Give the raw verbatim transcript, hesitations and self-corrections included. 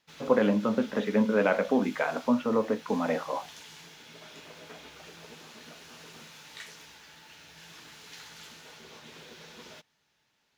por el entonces presidente de la República, Alfonso López Pumarejo.